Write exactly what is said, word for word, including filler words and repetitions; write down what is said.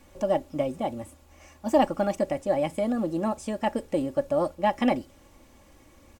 ことが大事であります。おそらくこの人たちは野生の麦の収穫ということがかなり